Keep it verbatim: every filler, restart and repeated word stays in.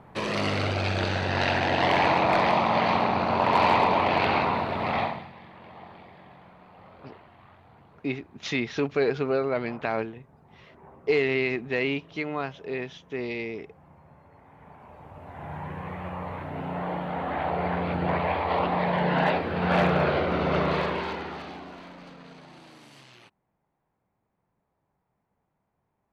Y sí, súper, súper lamentable. Eh, de ahí, ¿quién más? Este,